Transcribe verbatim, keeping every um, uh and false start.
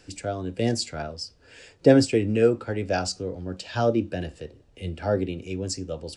trial and advanced trials demonstrated no cardiovascular or mortality benefit in targeting A one C levels